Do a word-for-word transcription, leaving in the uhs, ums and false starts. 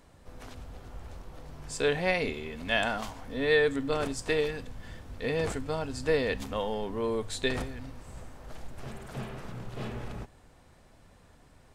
Said, hey, now everybody's dead. Everybody's dead. And O'Rourke's dead.